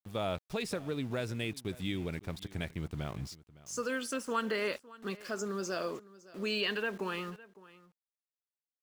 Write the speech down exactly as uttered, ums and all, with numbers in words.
a place that really resonates with you when it comes to connecting with the mountains? So there's this one day my cousin was out. We ended up going